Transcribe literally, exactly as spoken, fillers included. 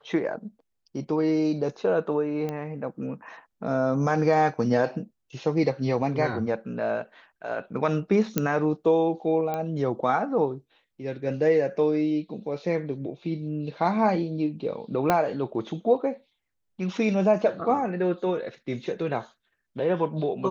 Chuyện thì tôi đợt trước là tôi hay đọc ờ, manga của Nhật. Thì sau khi đọc nhiều manga của À, Nhật, ờ, ờ, One Piece, Naruto, Conan nhiều quá rồi, thì đợt gần đây là tôi cũng có xem được bộ phim khá hay như kiểu Đấu La Đại Lục của Trung Quốc ấy, nhưng phim nó ra chậm quá à, nên đôi tôi lại phải tìm chuyện tôi đọc. Đấy là một bộ mà